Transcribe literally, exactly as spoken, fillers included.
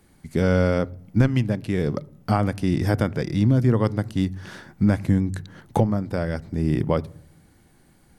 Nem mindenki áll neki, hetente e-mailt írogat neki, nekünk kommentelgetni, vagy